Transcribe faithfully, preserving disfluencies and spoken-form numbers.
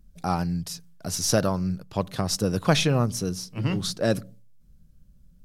And as I said on Podcaster, the question and answers, mm-hmm. uh, the